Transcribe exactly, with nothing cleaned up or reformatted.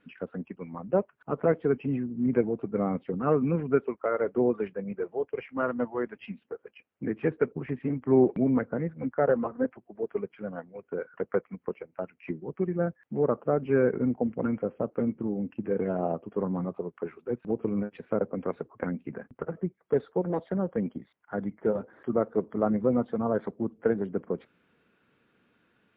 ca să închid un mandat, atrag cele cinci mii de voturi de la național, nu județul care are douăzeci de mii de voturi și mai are nevoie de cincisprezece. Deci este pur și simplu un mecanism în care magnetul cu voturile cele mai multe, repet, nu procentajul, ci voturile, vor atrage în componența sa pentru închiderea tuturor mandatelor pe județ voturile necesare pentru a se putea închide. Practic, pe scor național te închizi. Adică, tu dacă la nivel național ai făcut treizeci de procente,